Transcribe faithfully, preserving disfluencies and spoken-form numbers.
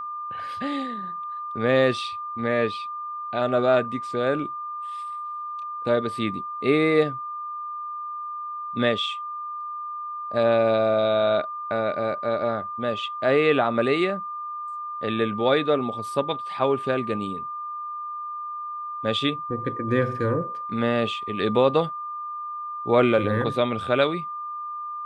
ماشي ماشي. انا بقى اديك سؤال. طيب يا سيدي ايه. ماشي. آه آه آه آه آه. ماشي، ايه العملية اللي البويضة المخصبة بتتحول فيها الجنين؟ ماشي. ممكن تديني اختيارات؟ ماشي، الإباضة ولا تمام. الانقسام الخلوي